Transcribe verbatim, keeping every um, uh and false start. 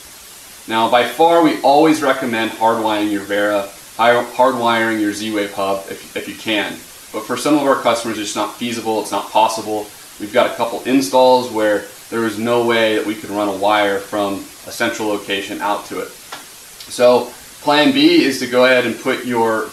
Now, by far, we always recommend hardwiring your Vera, hardwiring your Z-Wave hub if, if you can. But for some of our customers, it's not feasible, it's not possible. We've got a couple installs where there is no way that we could run a wire from a central location out to it. So plan B is to go ahead and put your